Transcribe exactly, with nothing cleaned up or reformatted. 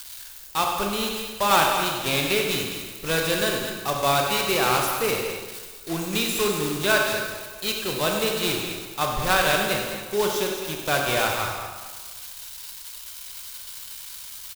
अपनी भारती गैंडे की प्रजनन आबादी के आस्ते उन्नीस सौ उनंजा च एक वन्यजीव अभयारण्य घोषित किया गया है।